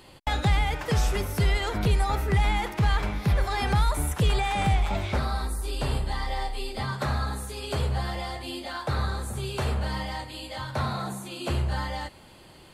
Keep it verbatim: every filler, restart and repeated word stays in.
Arrête, je suis sûre qu'il ne reflète pas vraiment ce qu'il est. Ainsi va la vida, ainsi va la vida, ainsi va la vida, ainsi va la vida.